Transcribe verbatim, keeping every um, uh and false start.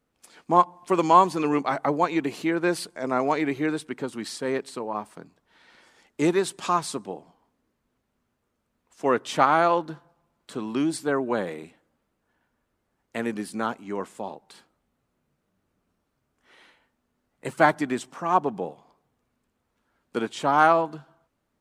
Mom, for the moms in the room, I, I want you to hear this, and I want you to hear this because we say it so often. It is possible for a child to lose their way, and it is not your fault. In fact, it is probable that a child